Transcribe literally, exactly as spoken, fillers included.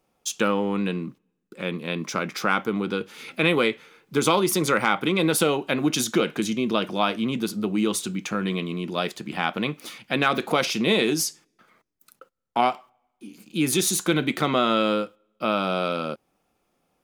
stone and and and try to trap him with a. And anyway, there's all these things that are happening, and so and which is good because you need like life, you need the, the wheels to be turning, and you need life to be happening. And now the question is, uh, is this just going to become a uh,